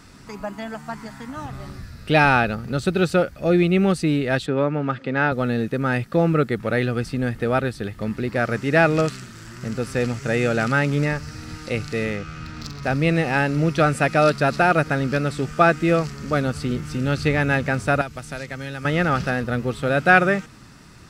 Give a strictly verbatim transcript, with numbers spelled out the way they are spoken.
y mantener los patios en orden. Claro, nosotros hoy vinimos y ayudamos más que nada con el tema de escombro, que por ahí los vecinos de este barrio se les complica retirarlos, entonces hemos traído la máquina. Este, también han, muchos han sacado chatarra, están limpiando sus patios. Bueno, si, si no llegan a alcanzar a pasar el camión en la mañana, va a estar en el transcurso de la tarde.